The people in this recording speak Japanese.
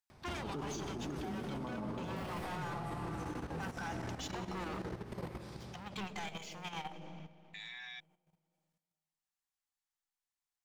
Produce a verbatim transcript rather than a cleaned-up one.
プロの走って作られるものっていうのがなんかすごく見てみたいですね。